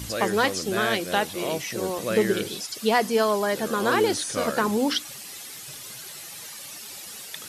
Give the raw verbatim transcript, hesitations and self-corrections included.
познать на этапе еще до беременности. Я делала этот анализ, потому что